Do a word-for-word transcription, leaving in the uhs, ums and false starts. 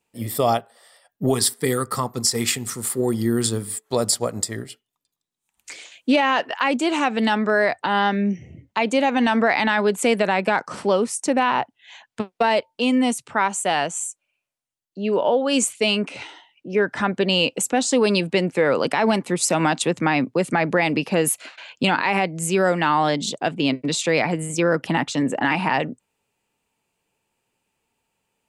you thought was fair compensation for four years of blood, sweat, and tears? Yeah, I did have a number. Um, I did have a number, and I would say that I got close to that. But in this process, you always think your company, especially when you've been through, like I went through so much with my with my brand because, you know, I had zero knowledge of the industry. I had zero connections, and I had